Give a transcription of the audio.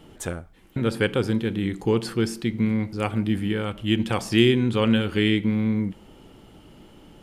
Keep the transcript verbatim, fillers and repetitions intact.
Das Wetter sind ja die kurzfristigen Sachen, die wir jeden Tag sehen, Sonne, Regen.